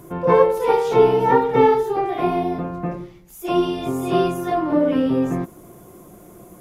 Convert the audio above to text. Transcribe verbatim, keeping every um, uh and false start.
Potser și al meu suflet, si, si să muriți.